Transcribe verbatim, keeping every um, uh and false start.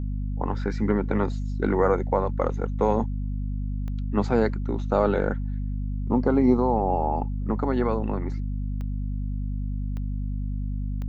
o no sé, simplemente no es el lugar adecuado para hacer todo. No sabía que te gustaba leer. Nunca he leído, nunca me he llevado uno de mis